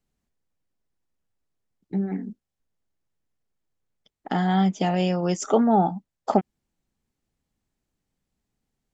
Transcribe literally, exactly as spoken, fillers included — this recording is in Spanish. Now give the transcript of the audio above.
Mm, ah, ya veo, es como, como